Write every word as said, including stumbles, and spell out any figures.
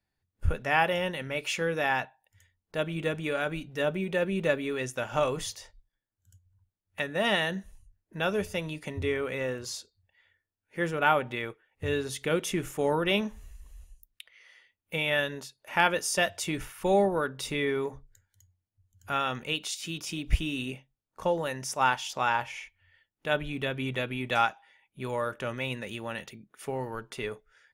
put that in and make sure that w w w is the host. And then another thing you can do is, here's what I would do, is go to forwarding and have it set to forward to um, H T T P colon slash slash www dot your domain that you want it to forward to.